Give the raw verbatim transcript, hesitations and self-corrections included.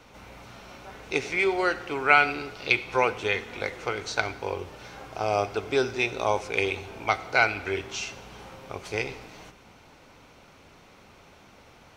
If you were to run a project, like for example, uh, the building of a Mactan Bridge, okay?